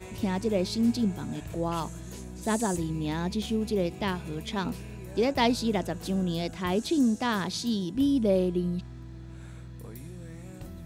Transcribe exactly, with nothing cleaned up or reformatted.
听这个新进榜的歌哦，三十二名这首这个大合唱，在咧台视六十周年的台庆大戏美丽人。